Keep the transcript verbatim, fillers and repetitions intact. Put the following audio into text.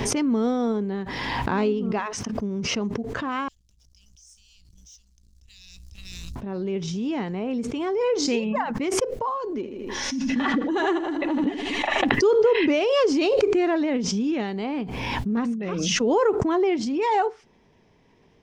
semana, aí uhum. gasta com um shampoo caro, para alergia, né? Eles têm alergia, Sim. vê se pode. Tudo bem a gente ter alergia, né? Mas bem. Cachorro com alergia é o